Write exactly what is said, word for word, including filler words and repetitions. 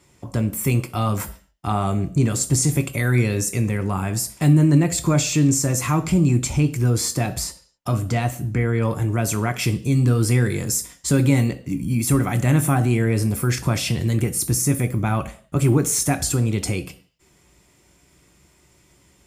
help them think of Um, you know, specific areas in their lives. And then the next question says, how can you take those steps of death, burial, and resurrection in those areas? So again, you sort of identify the areas in the first question and then get specific about, okay, what steps do I need to take?